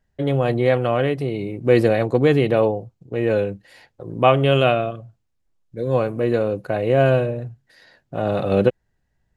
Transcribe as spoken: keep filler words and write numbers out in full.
Nhưng mà như em nói đấy thì bây giờ em có biết gì đâu, bây giờ bao nhiêu là đúng rồi, bây giờ cái ờ, ờ, ở